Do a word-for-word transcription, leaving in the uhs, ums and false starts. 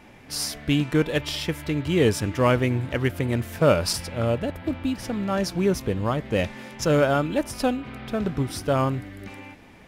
be good at shifting gears and driving everything in first. Uh, that would be some nice wheel spin right there. So um, let's turn turn the boost down.